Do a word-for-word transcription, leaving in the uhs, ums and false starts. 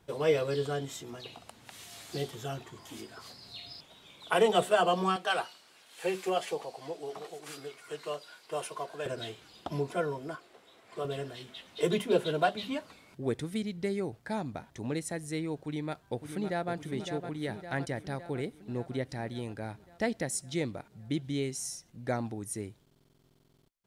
Omai yawereza ni simanyi. Nenti zantukira. Alinga fe abamwagala. Fetu asoka kumu fetu asoka kubera nayi. Mutalo twabera nayi. Ebitu byafena babijja. Wetuviriddeyo kamba tumulesazzeeyo okulima okufunira abantu b'ekyokulya anti ataakole n'okulya taalyenga. Titus Jemba, B B S Gambuze.